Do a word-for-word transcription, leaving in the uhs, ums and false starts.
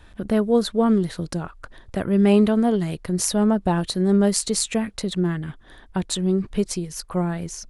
But there was one little duck that remained on the lake and swam about in the most distracted manner, uttering piteous cries.